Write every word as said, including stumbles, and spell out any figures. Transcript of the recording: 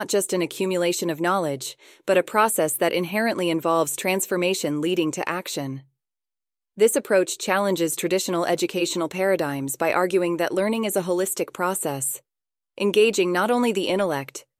not just an accumulation of knowledge, but a process that inherently involves transformation leading to action. This approach challenges traditional educational paradigms by arguing that learning is a holistic process, engaging not only the intellect,